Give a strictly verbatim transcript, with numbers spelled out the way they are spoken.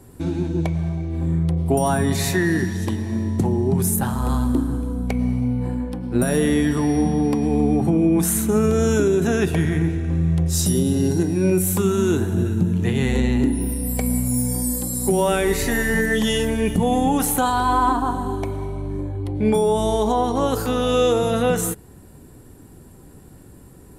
观世音菩萨，泪如丝雨，心似莲。观世音菩萨，摩诃萨。